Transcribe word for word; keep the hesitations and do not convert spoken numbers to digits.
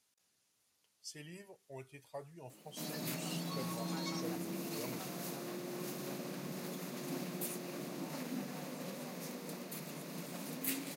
Ses livres ont été traduits en français, russe, danois, italien et anglais.